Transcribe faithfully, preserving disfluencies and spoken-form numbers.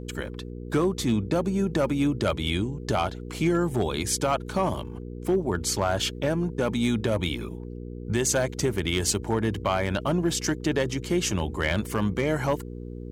script. Go to www.purevoice.com forward slash MWW. This activity is supported by an unrestricted educational grant from Bear Health